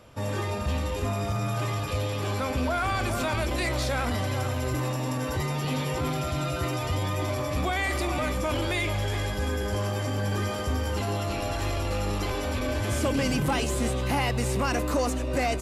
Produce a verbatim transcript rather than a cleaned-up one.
So many vices, habits, mine of course, bad